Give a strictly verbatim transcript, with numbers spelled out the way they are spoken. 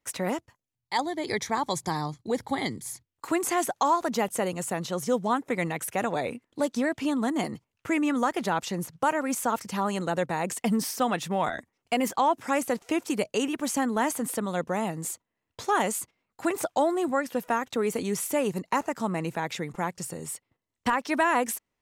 trip? Elevate your travel style with Quince. Quince has all the jet-setting essentials you'll want for your next getaway, like European linen, premium luggage options, buttery soft Italian leather bags, and so much more. And is all priced at fifty to eighty percent less than similar brands. Plus, Quince only works with factories that use safe and ethical manufacturing practices. Pack your bags